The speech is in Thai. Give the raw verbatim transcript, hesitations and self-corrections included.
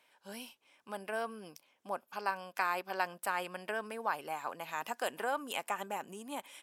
เฮ้ยมันเริ่มหมดพลังกายพลังใจมันเริ่มไม่ไหวแล้วนะคะถ้าเกิดเริ่มมีอาการแบบนี้เนี่ย